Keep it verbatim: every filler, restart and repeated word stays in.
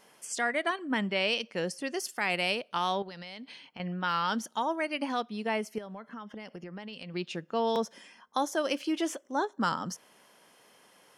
Started on Monday. It goes through this Friday. All women and moms, all ready to help you guys feel more confident with your money and reach your goals. Also, if you just love moms.